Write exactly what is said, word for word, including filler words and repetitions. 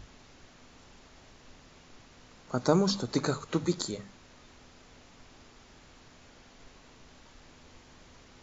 Потому что ты как в тупике.